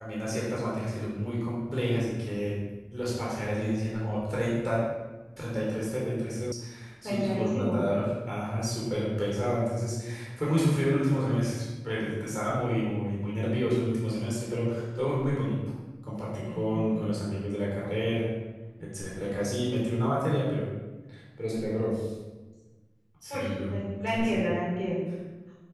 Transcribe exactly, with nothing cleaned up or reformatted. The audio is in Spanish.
también a ciertas materias que son muy complejas y que los parciales vienen siendo como treinta treinta y tres, treinta y tres Ay, su, me su imagino. andador, ajá, súper pesado. Entonces fue muy sufrido el último semestre, súper, estaba muy, muy, muy nervioso el último semestre, pero todo fue muy bonito. Compartir con, con los amigos de la carrera, etcétera. Casi metí una materia, pero, pero se logró. Uy, Sí, bro. la la entiendo, la entiendo.